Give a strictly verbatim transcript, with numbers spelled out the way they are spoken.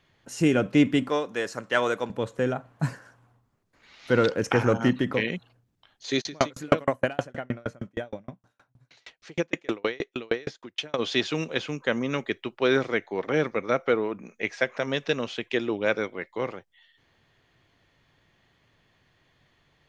Sí, lo típico de Santiago de Compostela. Pero es que es lo Ah, típico. okey. Sí, sí, Bueno, sí, sí lo claro. conocerás, el Camino de Santiago, ¿no? Fíjate que lo he lo he escuchado. Sí, es un es un camino que tú puedes recorrer, ¿verdad? Pero exactamente no sé qué lugares recorre.